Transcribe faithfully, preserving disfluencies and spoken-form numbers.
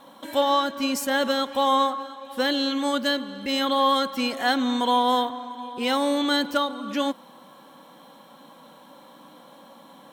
سبقا فالمدبرات أمرا يوم ترجف